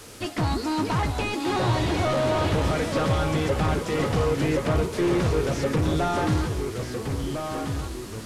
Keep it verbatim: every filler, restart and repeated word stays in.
हर जवानी बातें गोरी बर्फी रसगुल्ला रसगुल्ला